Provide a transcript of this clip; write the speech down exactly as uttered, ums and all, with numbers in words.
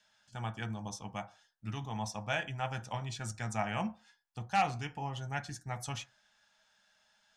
temat jedną osobę, drugą osobę i nawet oni się zgadzają, to każdy położy nacisk na coś